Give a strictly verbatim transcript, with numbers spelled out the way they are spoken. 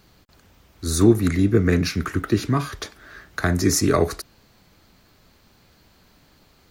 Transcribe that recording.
So wie Liebe Menschen glücklich macht, kann sie sie auch